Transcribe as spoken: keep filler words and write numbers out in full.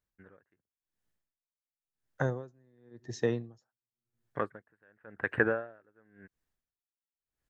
دلوقتي؟ آآ وزني تسعين مثلًا. وزنك تسعين فأنت كده لازم